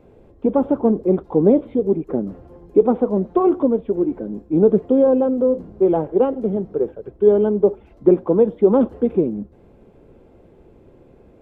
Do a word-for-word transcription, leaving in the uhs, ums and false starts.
¿Qué pasa con el comercio curicano? ¿Qué pasa con todo el comercio curicano? Y no te estoy hablando de las grandes empresas, te estoy hablando del comercio más pequeño.